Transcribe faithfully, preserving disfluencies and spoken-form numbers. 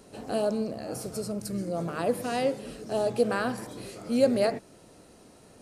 ähm, sozusagen zum Normalfall äh, gemacht. Hier merkt